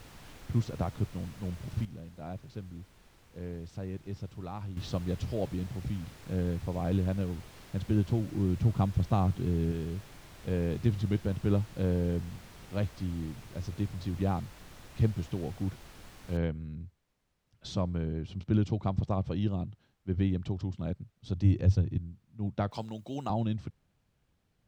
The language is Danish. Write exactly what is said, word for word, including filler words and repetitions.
Plus at der er købt nogle, nogle profiler ind. Der er for eksempel øh, Sayed Essatolahi, som jeg tror bliver en profil øh, for Vejle. Han er jo han spillede to, øh, to kampe fra start. Øh, øh, defensiv midtbanespiller. Øh, rigtig, altså defensivt jern. Kæmpe stor gut. Øh, som, øh, som spillede to kampe fra start for Iran ved V M to tusind atten. Så det er altså en, nu, der er kommet nogle gode navne ind for